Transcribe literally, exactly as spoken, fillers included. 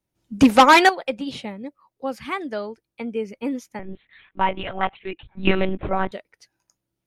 The vinyl edition was handled in this instance by the Electric Newman Project.